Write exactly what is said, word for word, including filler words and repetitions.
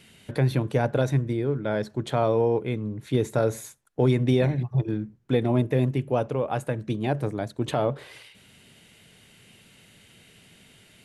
Una canción que ha trascendido, la he escuchado en fiestas hoy en día, en el pleno dos mil veinticuatro, hasta en piñatas la he escuchado.